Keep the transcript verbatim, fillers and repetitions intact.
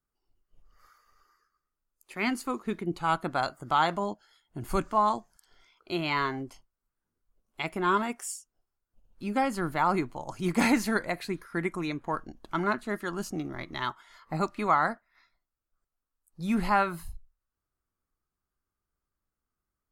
Trans folk who can talk about the Bible and football and economics, you guys are valuable. You guys are actually critically important. I'm not sure if you're listening right now. I hope you are. You have